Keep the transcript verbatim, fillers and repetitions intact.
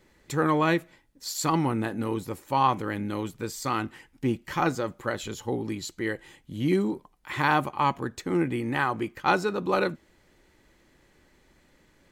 eternal life? Someone that knows the Father and knows the Son because of precious Holy Spirit. You have opportunity now because of the blood of